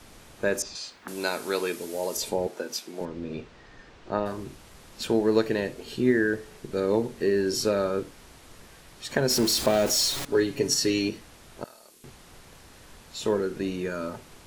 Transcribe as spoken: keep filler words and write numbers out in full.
that's not really the wallet's fault, that's more me. Um, so what we're looking at here, though, is uh, just kind of some spots where you can see um, sort of the uh,